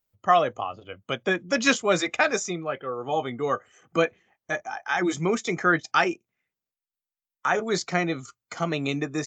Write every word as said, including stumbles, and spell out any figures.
probably positive. But the, the gist was it kind of seemed like a revolving door. But I, I was most encouraged. I I was kind of coming into this